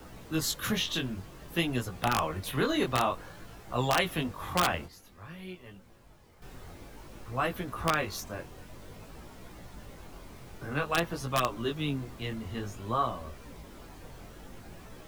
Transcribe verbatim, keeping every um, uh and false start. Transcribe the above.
this Christian thing is about. It's really about a life in Christ, right? And a life in Christ, that and that life is about living in His love.